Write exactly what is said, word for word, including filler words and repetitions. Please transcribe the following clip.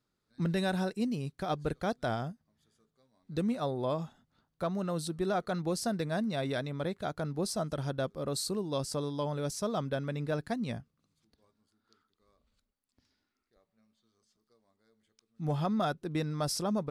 Mendengar hal ini, Ka'ab berkata, demi Allah, kamu nauzubillah akan bosan dengannya, yakni mereka akan bosan terhadap Rasulullah sallallahu alaihi wasallam dan meninggalkannya. Muhammad bin Maslamah